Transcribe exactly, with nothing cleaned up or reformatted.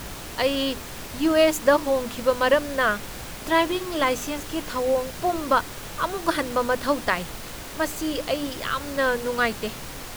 ꯑꯩ ꯌꯨ ꯑꯦꯁꯗ ꯍꯣꯡꯈꯤꯕ ꯃꯔꯝꯅ ꯗ꯭ꯔꯥꯏꯚꯤꯡ ꯂꯥꯏꯁꯦꯟꯁꯀꯤ ꯊꯧꯑꯣꯡ ꯄꯨꯝꯕ ꯑꯃꯨꯛ ꯍꯟꯕ ꯃꯊꯧ ꯇꯥꯏ꯫ ꯃꯁꯤ ꯑꯩ ꯌꯥꯝꯅ ꯅꯨꯡꯉꯥꯏꯇꯦ꯫